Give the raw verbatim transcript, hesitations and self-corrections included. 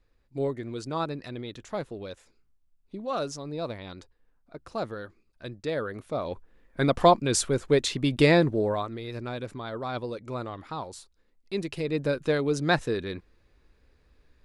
Morgan was not an enemy to trifle with. He was, on the other hand, a clever and daring foe, and the promptness with which he began war on me the night of my arrival at Glenarm House indicated that there was method in